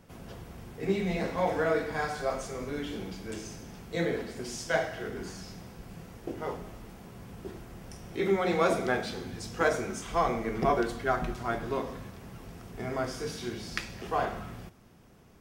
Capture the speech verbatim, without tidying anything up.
An evening at home rarely passed without some allusion to this image, this specter, this hope. Even when he wasn't mentioned, his presence hung in mother's preoccupied look and in my sister's fright.